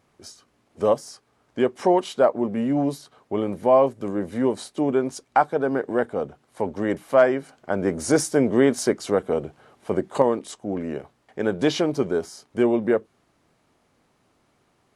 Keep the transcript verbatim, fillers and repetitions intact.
Thus, the approach that will be used will involve the review of students' academic record for grade five and the existing grade six record for the current school year. In addition to this, there will be a